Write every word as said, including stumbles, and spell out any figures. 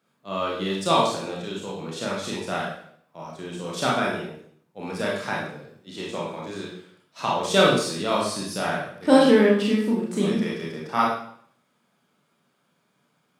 呃，也造成了就是说我们像现在啊，就是说下半年我们在看的一些状况，就是好像只要是在科学园区附近，对对对对，它